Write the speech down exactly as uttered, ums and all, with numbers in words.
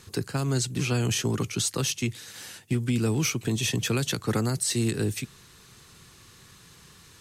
Tykamy, zbliżają się uroczystości jubileuszu pięćdziesięciolecia koronacji